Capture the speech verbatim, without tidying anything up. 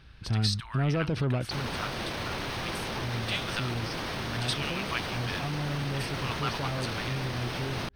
time. And I was out there for about two hours. I was unlearning most of the first hour of nature.